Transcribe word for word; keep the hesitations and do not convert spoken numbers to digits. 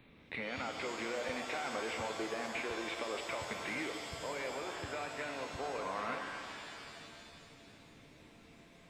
Ken, I told you that any time. I just want to be damn sure these fellas talking to you. Oh, yeah, well, this is our general board. All right.